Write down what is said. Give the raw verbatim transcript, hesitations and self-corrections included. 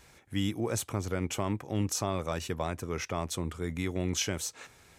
wie U S-Präsident Trump und zahlreiche weitere Staats- und Regierungschefs.